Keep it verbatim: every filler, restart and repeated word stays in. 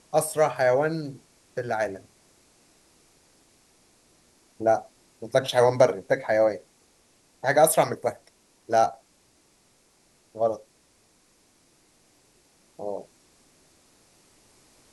أسرع حيوان في العالم. لا، ما قلتلكش حيوان بري، قلت لك حيوان. في حاجة أسرع من الفهد. لا. غلط. اه.